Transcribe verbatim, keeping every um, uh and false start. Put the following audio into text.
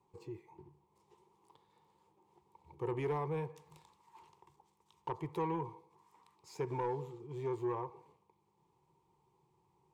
Probíráme kapitolu sedmou z Jozua.